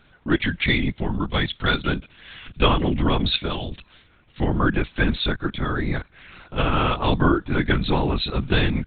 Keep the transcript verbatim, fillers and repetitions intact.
Richard Cheney, former Vice President, Donald Rumsfeld, former Defense Secretary, uh, Albert Gonzales, uh, then